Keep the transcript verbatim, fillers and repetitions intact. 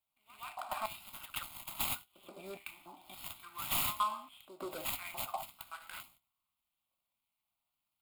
you do